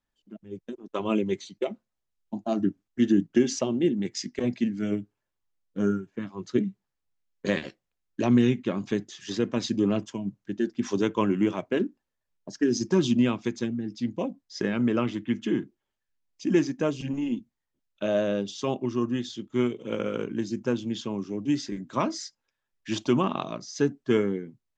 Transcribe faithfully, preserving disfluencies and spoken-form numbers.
Sud-Américains, notamment les Mexicains. On parle de plus de deux cent mille Mexicains qu'ils veulent euh, faire entrer. L'Amérique, en fait, je ne sais pas si Donald Trump, peut-être qu'il faudrait qu'on le lui rappelle, parce que les États-Unis, en fait, c'est un melting pot, c'est un mélange de cultures. Si les États-Unis euh, sont aujourd'hui ce que euh, les États-Unis sont aujourd'hui, c'est grâce justement à cette, euh,